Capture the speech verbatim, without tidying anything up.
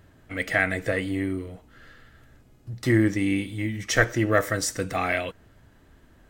mechanic that you do the, you check the reference to the dial.